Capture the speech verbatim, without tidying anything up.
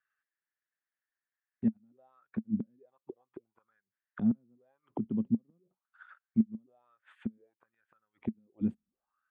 يعني أنا كان بقى لي أنا اتمرّنت من زمان، أنا زمان كنت باتمرّن من وأنا في تانية ثانوي كده، أولى ثانوي.